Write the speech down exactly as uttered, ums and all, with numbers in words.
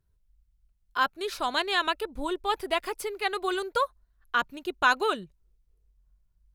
আপনি সমানে আমাকে ভুল পথ দেখাচ্ছেন কেন বলুন তো? আপনি কি পাগল?